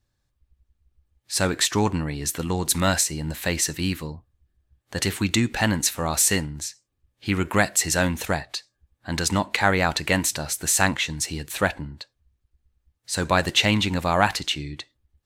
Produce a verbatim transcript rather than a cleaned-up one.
So extraordinary is the Lord's mercy in the face of evil, that if we do penance for our sins, he regrets his own threat and does not carry out against us the sanctions he had threatened. So by the changing of our attitude,